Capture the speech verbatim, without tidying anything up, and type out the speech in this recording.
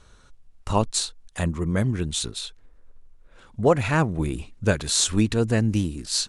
thoughts and remembrances. What have we that is sweeter than these?